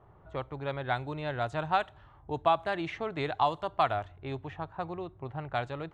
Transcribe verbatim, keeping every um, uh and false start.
চট্টগ্রামের রাঙ্গুনিয়ার রাজারহাট ও পাবনার ঈশ্বরদীর আওতাপাড়ার এই উপশাখাগুলো প্রধান কার্যালয়